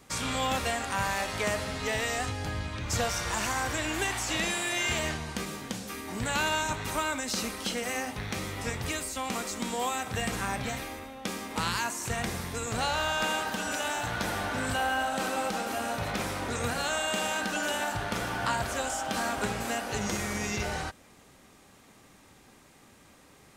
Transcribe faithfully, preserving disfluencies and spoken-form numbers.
It's more than I get, yeah. Just I haven't met you yet. Now I promise you care to give so much more than I get. I said love, love, love, love, love, love. I just haven't met you yet.